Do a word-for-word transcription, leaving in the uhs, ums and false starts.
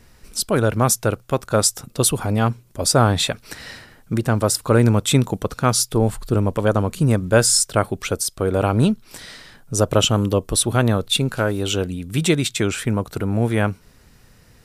Spoilermaster, podcast do słuchania po seansie. Witam Was w kolejnym odcinku podcastu, w którym opowiadam o kinie bez strachu przed spoilerami. Zapraszam do posłuchania odcinka, jeżeli widzieliście już film, o którym mówię,